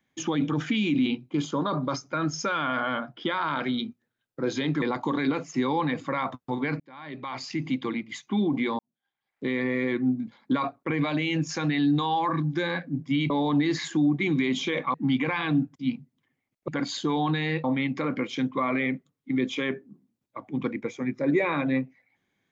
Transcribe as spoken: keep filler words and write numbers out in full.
suoi profili che sono abbastanza chiari, per esempio la correlazione fra povertà e bassi titoli di studio, eh, la prevalenza nel nord di, o nel sud invece a migranti, persone, aumenta la percentuale invece appunto di persone italiane.